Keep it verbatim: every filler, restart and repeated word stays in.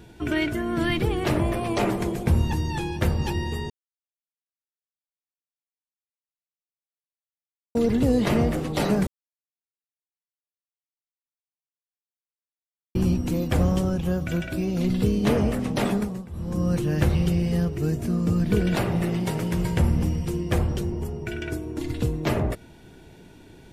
के गौरव के लिए जो हो रहे अब दूर है।